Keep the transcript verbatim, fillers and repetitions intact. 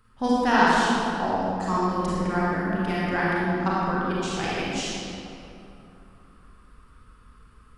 Hold fast, called calmly to the driver, and began dragging him upward inch by inch.